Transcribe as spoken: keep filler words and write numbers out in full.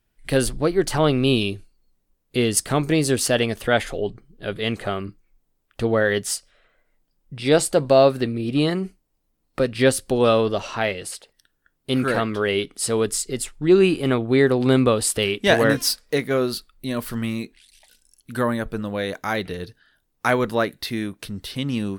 Because what you're telling me is companies are setting a threshold of income to where it's just above the median, but just below the highest income Correct. Rate. So it's it's really in a weird limbo state. Yeah, where and it's it goes, you know, for me, growing up in the way I did, I would like to continue